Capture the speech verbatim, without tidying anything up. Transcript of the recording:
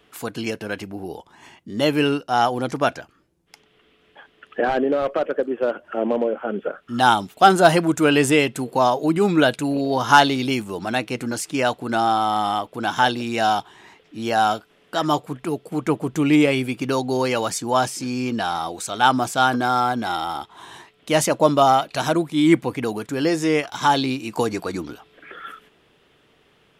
kufuatilia taratibu huo. Neville, uh, unatupata? Ya, ninawapata kabisa uh, Mama Hamza. Naam, kwanza hebu tuelezee tu kwa ujumla tu hali ilivyo. Manake tunasikia kuna kuna hali ya ya kama kuto, kuto kutulia hivi kidogo, ya wasiwasi na usalama sana, na kiasi ya kwamba taharuki ipo kidogo. Tueleze hali ikoje kwa jumla.